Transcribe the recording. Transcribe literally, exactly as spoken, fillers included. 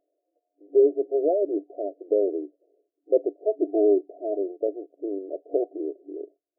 There's a variety of possibilities, but the checkerboard pattern doesn't seem appropriate here.